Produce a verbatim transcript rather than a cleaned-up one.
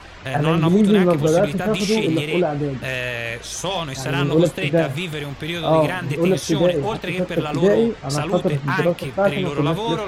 Eh, non hanno avuto neanche possibilità di scegliere, eh, sono e saranno costretti a vivere un periodo di grande tensione, oltre che per la loro salute, anche per il loro lavoro.